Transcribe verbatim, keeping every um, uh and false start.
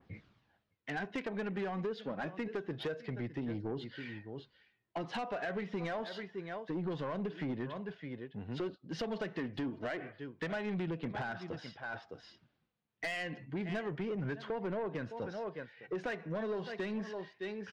And I think I'm going to be on this one. I think that the Jets can beat the Eagles. On top of everything else, everything else, the Eagles are undefeated. undefeated. Mm-hmm. So it's almost like they're due, right? They might even be looking past us. Looking past us. And we've and never beaten them. They're twelve and oh against us. It's like one of those like things. One of those things.